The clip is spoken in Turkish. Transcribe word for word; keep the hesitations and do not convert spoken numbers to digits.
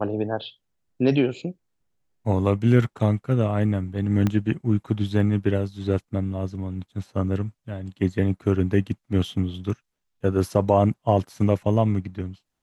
Aleviner. Ne diyorsun? Olabilir kanka da aynen. Benim önce bir uyku düzenini biraz düzeltmem lazım onun için sanırım. Yani gecenin köründe gitmiyorsunuzdur. Ya da sabahın altısında falan mı gidiyorsunuz?